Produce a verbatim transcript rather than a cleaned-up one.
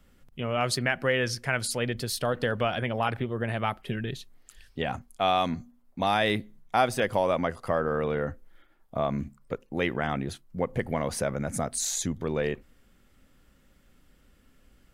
you know, obviously Matt Breida is kind of slated to start there, but I think a lot of people are going to have opportunities. Yeah. Um, my obviously I called out Michael Carter earlier, um, but late round he was what pick one oh seven. That's not super late.